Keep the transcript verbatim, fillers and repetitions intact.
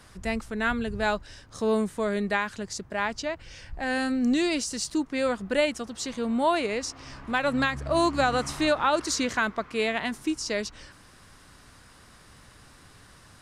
Ik denk voornamelijk wel gewoon voor hun dagelijkse praatje. Um, nu is de stoep heel erg breed, wat op zich heel mooi is. Maar dat maakt ook wel dat veel auto's hier gaan parkeren en fietsers.